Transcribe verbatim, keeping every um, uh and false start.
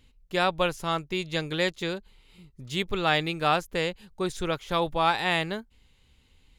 क्या बरसाती जंगलै च ज़िप-लाइनिंग आस्तै कोई सुरक्षा उपाऽ हैन?